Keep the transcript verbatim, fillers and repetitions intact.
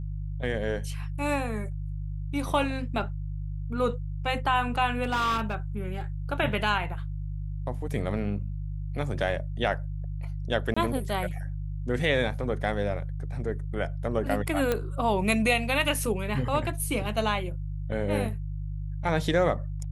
เออเออเออมีคนแบบหลุดไปตามกาลเวลาแบบอย่างเงี้ยก็เป็นไปได้นะพอพูดถึงแล้วมันน่าสนใจอ่ะอยากอยากเป็นตำรวจน่าสนใจดูเท่เลยนะตำรวจการเวลาอะก็ตำรวจแหละตำรวจการเวลาก็คือโอ้โหเงินเดือนก็น่าจะสูงเลยนะเพราะว่าก็เสี่ยงอันตรายอยู่เออเออเอออ่ะเราคิดว่าแบบ